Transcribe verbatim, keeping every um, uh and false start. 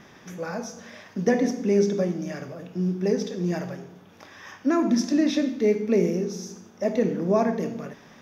flask that is placed by nearby placed nearby. Now distillation take place at a lower temperature.